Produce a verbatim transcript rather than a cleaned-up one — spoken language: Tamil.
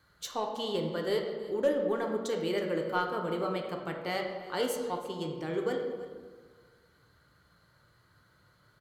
ஹாக்கி என்பது உடல் ஊனமுற்ற வீரர்களுக்காக வடிவமைக்கப்பட்ட ஐஸ் ஹாக்கியின் தழுவல்.